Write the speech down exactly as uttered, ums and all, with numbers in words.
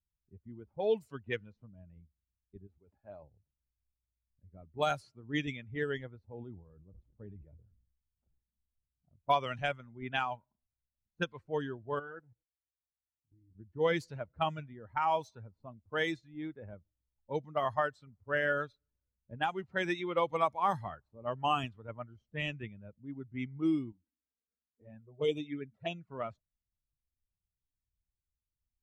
If you withhold forgiveness from any, it is withheld. May God bless the reading and hearing of His holy word. Let us pray together. Father in heaven, we now sit before your word. We rejoice to have come into your house, to have sung praise to you, to have opened our hearts in prayers. And now we pray that you would open up our hearts, that our minds would have understanding, and that we would be moved in the way that you intend for us.